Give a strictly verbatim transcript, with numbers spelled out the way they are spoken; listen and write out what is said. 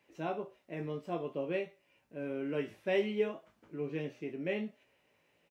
Sabo, e non sabo dove, eh, lo sveglio, lo inserimento.